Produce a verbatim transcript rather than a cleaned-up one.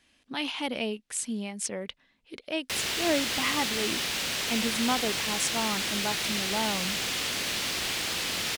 "My head aches," he answered. "It aches very badly." And his mother passed on and left him alone.